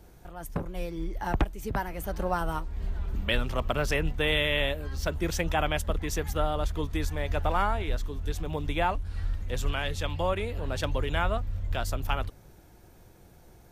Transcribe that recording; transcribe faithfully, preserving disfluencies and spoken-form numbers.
Carles Tornell a participar en aquesta trobada? Bé, doncs representa sentir-se encara més partícips de l'escoltisme català i escoltisme mundial. És una jambori, una jamborinada que se'n fan a tot.